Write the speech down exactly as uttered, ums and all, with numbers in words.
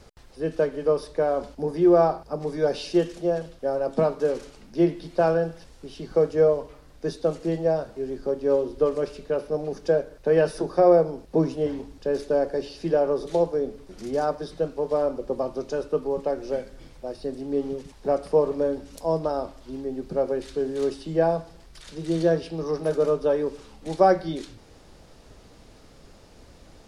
Zyta Gilowska mówiła, a mówiła świetnie. Miała naprawdę wielki talent, jeśli chodzi o wystąpienia, jeżeli chodzi o zdolności krasnomówcze. To ja słuchałem później często jakaś chwila rozmowy. Ja występowałem, bo to bardzo często było tak, że właśnie w imieniu Platformy ona, w imieniu Prawa i Sprawiedliwości ja. Wymienialiśmy różnego rodzaju uwagi.